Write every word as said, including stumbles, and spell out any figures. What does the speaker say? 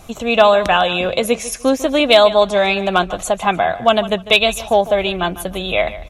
three dollars value is exclusively available during the month of September, one of the biggest Whole thirty months of the year.